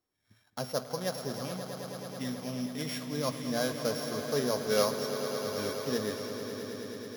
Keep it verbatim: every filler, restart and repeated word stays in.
À sa première saison, ils vont échouer en finale face aux Thunderbirds de Philadelphie.